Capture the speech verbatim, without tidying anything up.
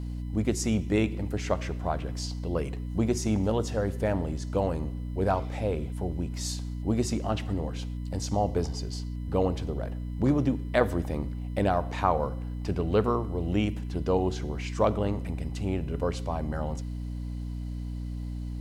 We could see big infrastructure projects delayed. We could see military families going without pay for weeks. We could see entrepreneurs and small businesses go into the red. We will do everything in our power to deliver relief to those who are struggling and continue to diversify Maryland's